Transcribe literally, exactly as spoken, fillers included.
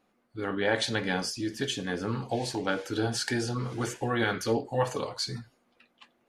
The reaction against Eutychianism also led to the schism with Oriental Orthodoxy.